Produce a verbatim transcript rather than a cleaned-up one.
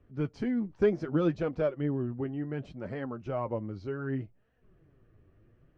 the two things that really jumped out at me were when you mentioned the hammer job on Missouri.